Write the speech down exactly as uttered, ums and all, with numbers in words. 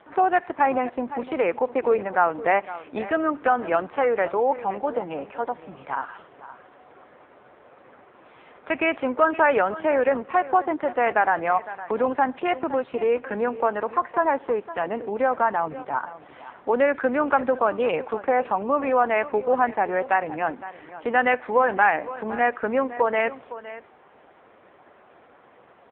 플로젝트 파이낸싱 부실이 꼽히고 있는 가운데 이금융권 연체율에도 경고등이 켜졌습니다. 특히 증권사의 연체율은 팔 퍼센트대에 달하며 부동산 피에프 부실이 금융권으로 확산할 수 있다는 우려가 나옵니다. 오늘 금융감독원이 국회 정무위원회에 보고한 자료에 따르면 지난해 구월 말 국내 금융권의